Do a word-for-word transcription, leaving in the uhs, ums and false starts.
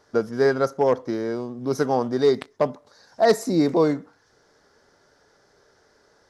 da ti teletrasporti due secondi, lei... Eh sì, poi...